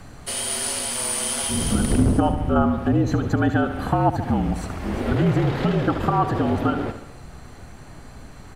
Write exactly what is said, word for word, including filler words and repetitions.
We've got um, an instrument to measure particles, and these include the particles that